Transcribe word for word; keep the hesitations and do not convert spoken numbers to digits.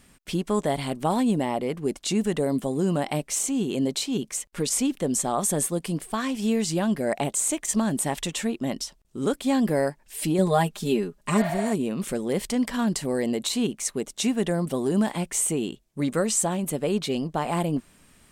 People that had volume added with Juvederm Voluma X C in the cheeks perceived themselves as looking five years younger at six months after treatment. Look younger, feel like you. Add volume for lift and contour in the cheeks with Juvederm Voluma X C. Reverse signs of aging by adding